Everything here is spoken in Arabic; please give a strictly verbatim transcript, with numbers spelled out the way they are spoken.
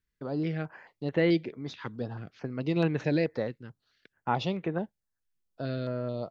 يبقى ليها نتائج مش حابينها في المدينة المثالية بتاعتنا. عشان كده